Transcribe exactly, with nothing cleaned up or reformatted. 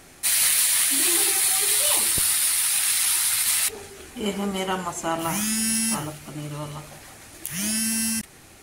ये है मेरा मसाला पालक पनीर वाला।